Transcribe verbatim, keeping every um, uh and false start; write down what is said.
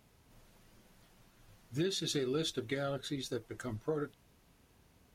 This is a list of galaxies that become prototypes